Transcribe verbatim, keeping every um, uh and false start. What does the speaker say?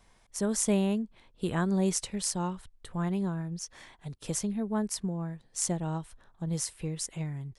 So saying, he unlaced her soft, twining arms, and kissing her once more, set off on his fierce errand.